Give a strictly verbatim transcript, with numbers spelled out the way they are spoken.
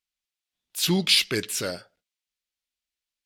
Zugspitze